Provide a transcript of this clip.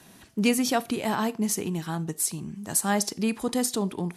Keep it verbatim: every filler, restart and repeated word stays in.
die sich auf die Ereignisse in Iran beziehen. Das heißt, die Proteste und